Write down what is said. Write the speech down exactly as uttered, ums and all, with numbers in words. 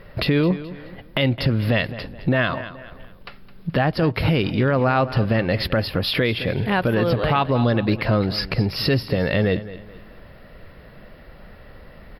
Two, and to vent. Now, that's okay. You're allowed to vent and express frustration. Absolutely. But it's a problem when it becomes consistent and it